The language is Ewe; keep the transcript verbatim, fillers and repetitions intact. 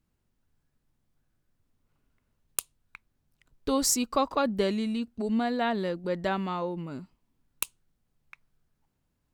To si kɔkɔ de lilikpo me la le gbedamawo me.